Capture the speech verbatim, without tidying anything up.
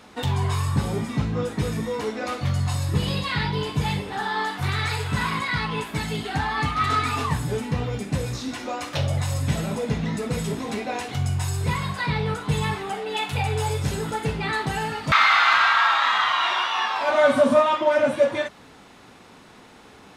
Esas son las mujeres que tienen